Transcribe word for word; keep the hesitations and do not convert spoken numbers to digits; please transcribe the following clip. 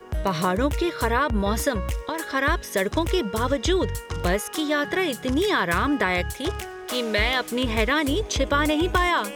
पहाड़ों के खराब मौसम और खराब सड़कों के बावजूद बस की यात्रा इतनी आरामदायक थी कि मैं अपनी हैरानी छिपा नहीं पाया।